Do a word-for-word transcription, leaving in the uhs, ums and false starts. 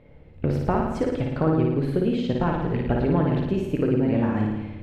Lo spazio che accoglie e custodisce parte del patrimonio artistico di Marialai